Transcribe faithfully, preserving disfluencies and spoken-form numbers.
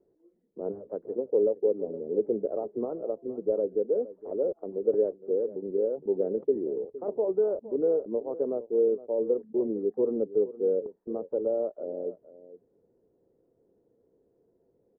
Mana taklifim qo'llab-quvvatlangan, lekin rasman rasmiy darajada hali qandaydir reaksiya bunga bo'lganicha yo'q. Har holda buni muhokamasi qoldirib bo'lmaydi, ko'rinib turibdi. Masala